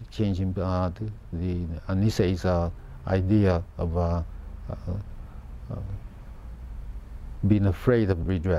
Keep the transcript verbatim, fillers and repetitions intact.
changing uh, the, the Nisei's uh, idea of uh, uh, uh, being afraid of redress.